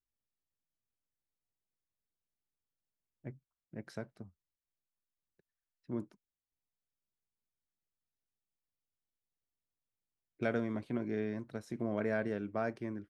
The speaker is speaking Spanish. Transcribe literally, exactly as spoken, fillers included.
E- Exacto. Sí, mu- claro, me imagino que entra así como varias áreas, el backend, el